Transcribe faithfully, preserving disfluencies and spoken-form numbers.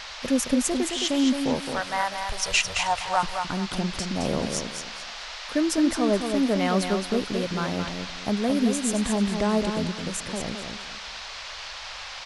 It was considered shameful for a man in position to have rough, unkempt nails. Crimson-colored fingernails were greatly admired, and ladies sometimes dyed them this color.